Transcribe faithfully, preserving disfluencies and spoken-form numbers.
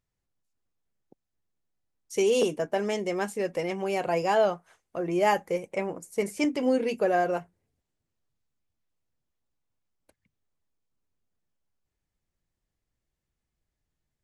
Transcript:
Sí, totalmente, más si lo tenés muy arraigado, olvídate, es mu- se siente muy rico, la verdad.